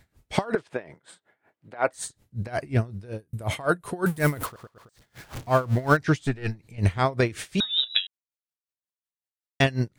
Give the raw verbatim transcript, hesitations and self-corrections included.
part of things. That's that, you know, the, the hardcore Democrats are more interested in, in how they feel and